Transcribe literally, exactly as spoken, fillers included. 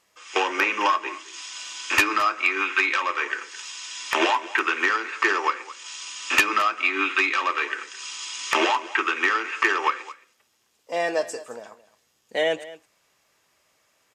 or main lobby. Do not use the elevator. Walk to the nearest stairway. Do not use the elevator. Walk to the nearest stairway. And that's it for now. And...